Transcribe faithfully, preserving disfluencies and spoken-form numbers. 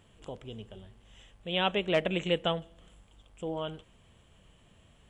Copy निकलना है। मैं यहाँ पे एक लेटर लिख लेता हूँ, सो ऑन